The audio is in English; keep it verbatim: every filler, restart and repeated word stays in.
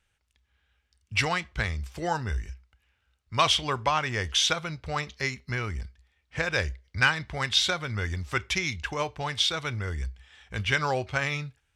Joint pain, four million dollars. Muscle or body ache, seven point eight million dollars. Headache, nine point seven million dollars. Fatigue, twelve point seven million dollars. And general pain,